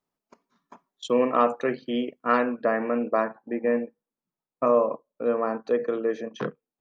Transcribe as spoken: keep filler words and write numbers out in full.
Soon after, he and Diamondback begin a romantic relationship.